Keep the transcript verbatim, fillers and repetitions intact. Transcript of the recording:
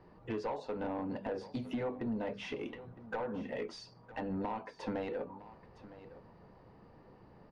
It is also known as Ethiopian nightshade, garden eggs, and mock tomato.